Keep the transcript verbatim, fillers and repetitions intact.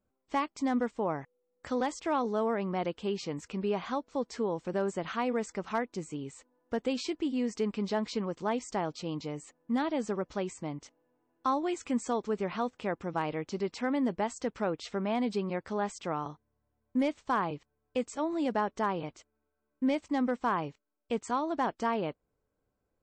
Fact number four. Cholesterol-lowering medications can be a helpful tool for those at high risk of heart disease, but they should be used in conjunction with lifestyle changes, not as a replacement. Always consult with your healthcare provider to determine the best approach for managing your cholesterol. Myth five. It's only about diet. Myth number five. It's all about diet.